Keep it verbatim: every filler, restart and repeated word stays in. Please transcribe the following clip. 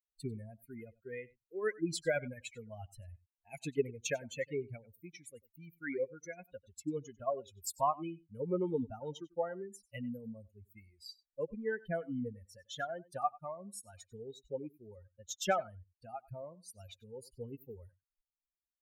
to an ad-free upgrade, or at least grab an extra latte. After getting a Chime checking account with features like fee-free overdraft up to two hundred dollars with SpotMe, no minimum balance requirements, and no monthly fees. Open your account in minutes at chime.com slash goals24. That's chime.com slash goals24.